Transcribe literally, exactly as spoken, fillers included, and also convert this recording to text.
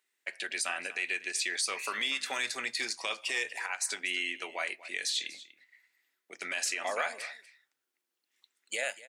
vector design that they did this year. So for me, twenty twenty-two's club kit has to be the white P S G with the Messi on the back. Right. Yeah.